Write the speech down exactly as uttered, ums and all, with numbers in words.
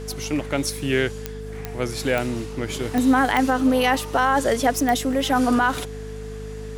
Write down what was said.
Es ist bestimmt noch ganz viel, was ich lernen möchte. Es macht einfach mega Spaß. Also ich habe es in der Schule schon gemacht.